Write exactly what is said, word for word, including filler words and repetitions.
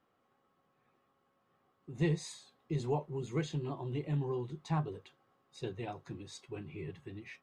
"This is what was written on the emerald tablet," said the alchemist when he had finished.